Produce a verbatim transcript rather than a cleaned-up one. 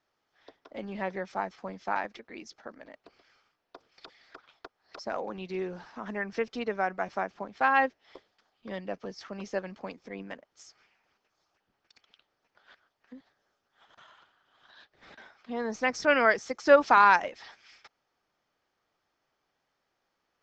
and you have your five point five degrees per minute. So when you do one hundred fifty divided by five point five, you end up with twenty-seven point three minutes. And this next one, we're at six oh five.